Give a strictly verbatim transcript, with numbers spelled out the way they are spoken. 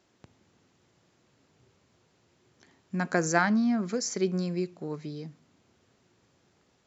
наказание в средневековье